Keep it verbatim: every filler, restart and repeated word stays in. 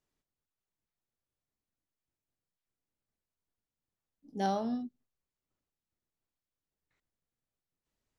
Đúng.